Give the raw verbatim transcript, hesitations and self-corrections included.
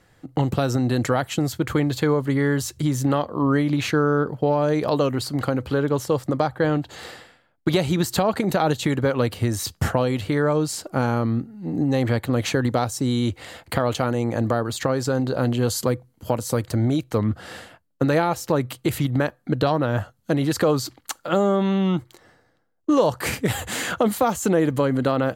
unpleasant interactions between the two over the years. He's not really sure why, although there's some kind of political stuff in the background. But yeah, he was talking to Attitude about like his Pride heroes, um, name checking like Shirley Bassey, Carol Channing and Barbara Streisand, and just like what it's like to meet them. And they asked like if he'd met Madonna, and he just goes, um, look, I'm fascinated by Madonna.